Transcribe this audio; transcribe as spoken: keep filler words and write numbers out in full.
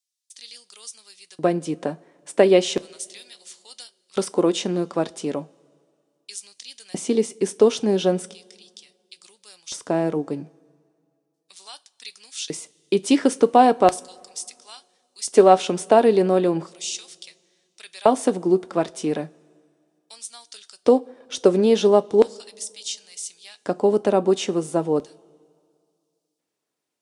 Застрелил грозного вида бандита, стоящего на стреме у входа в раскуроченную квартиру. Изнутри доносились истошные женские крики и грубая мужская ругань. Влад, пригнувшись и тихо ступая по осколкам стекла, устилавшим старый линолеум хрущевки, пробирался вглубь квартиры. Он знал только то, что в ней жила плохо обеспеченная семья какого-то рабочего с завода.